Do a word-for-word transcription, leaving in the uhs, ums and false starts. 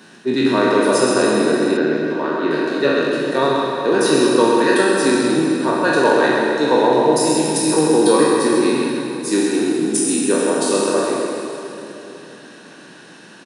呢啲態度發生喺二零二零年同埋二零二一年期間，有一次活動係一張照片拍低咗落嚟，經過廣告公司 B B C 公佈咗呢條照片，照片顯示約翰遜大橋。